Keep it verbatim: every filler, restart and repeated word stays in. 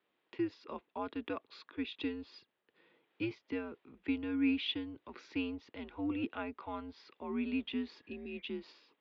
of Orthodox Christians is the veneration of saints and holy icons or religious images.